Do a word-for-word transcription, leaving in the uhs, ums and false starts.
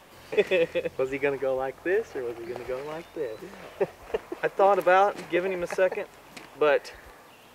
Was he going to go like this, or was he going to go like this? I thought about giving him a second, but